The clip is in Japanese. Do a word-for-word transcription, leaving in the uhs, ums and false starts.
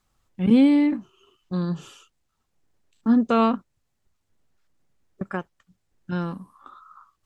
ええー、うん。本当よかった。うん。